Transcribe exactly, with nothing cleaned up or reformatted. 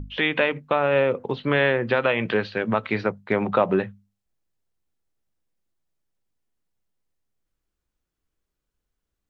Tree type का है, उसमें ज्यादा इंटरेस्ट है बाकी सब के मुकाबले।